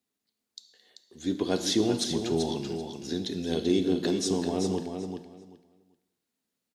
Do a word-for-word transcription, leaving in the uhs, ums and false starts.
Vibrationsmotoren sind in der Regel ganz normale Motoren.